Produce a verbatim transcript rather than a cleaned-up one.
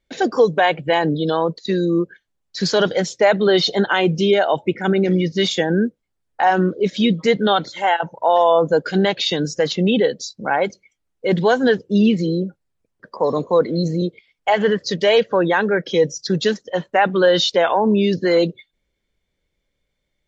difficult back then, you know, to to sort of establish an idea of becoming a musician um, if you did not have all the connections that you needed, right? It wasn't as easy, quote unquote easy, as it is today for younger kids to just establish their own music,